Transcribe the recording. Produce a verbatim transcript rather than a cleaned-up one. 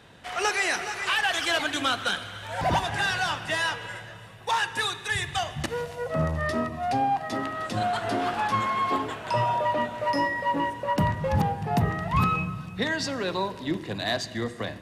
Look here. I got to get up and do my thing. I'm going to count it off, Jab. One, two, three, four. Here's a riddle you can ask your friend.